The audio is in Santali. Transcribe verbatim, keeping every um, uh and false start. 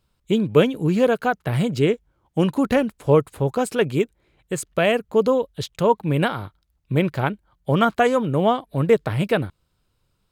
ᱤᱧ ᱵᱟᱹᱧ ᱩᱭᱦᱟᱹᱨ ᱟᱠᱟᱫ ᱛᱟᱦᱮᱸ ᱡᱮ ᱩᱱᱠᱩ ᱴᱷᱮᱱ ᱯᱷᱳᱨᱰ ᱯᱷᱳᱠᱟᱥ ᱞᱟᱹᱜᱤᱫ ᱥᱯᱮᱭᱟᱨ ᱠᱚᱫᱚ ᱥᱴᱚᱠ ᱢᱮᱱᱟᱜᱼᱟ, ᱢᱮᱱᱠᱷᱟᱱ ᱚᱱᱟ ᱛᱟᱭᱚᱢ ᱱᱚᱶᱟ ᱚᱸᱰᱮ ᱛᱟᱦᱮᱸ ᱠᱟᱱᱟ ᱾